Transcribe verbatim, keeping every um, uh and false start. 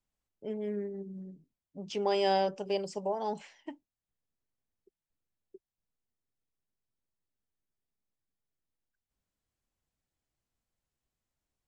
Hum, de manhã eu também não sou bom, não.